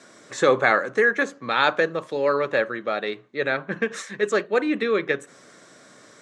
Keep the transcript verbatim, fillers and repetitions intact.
So power. They're just mopping the floor with everybody, you know? It's like, what do you do against